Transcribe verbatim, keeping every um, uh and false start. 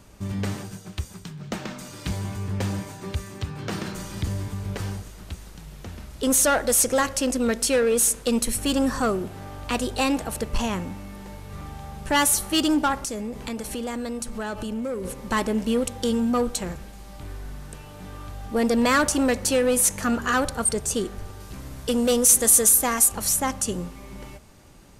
Insert the selected materials into feeding hole at the end of the pan. Press feeding button and the filament will be moved by the built-in motor. When the melting materials come out of the tip, it means the success of setting.